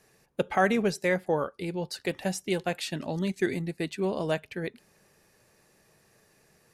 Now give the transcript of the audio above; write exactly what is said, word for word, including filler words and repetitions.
The party was therefore able to contest the election only through individual electorate.